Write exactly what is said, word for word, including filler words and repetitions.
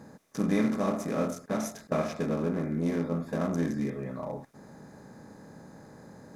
Zudem trat sie als Gastdarstellerin in mehreren Fernsehserien auf.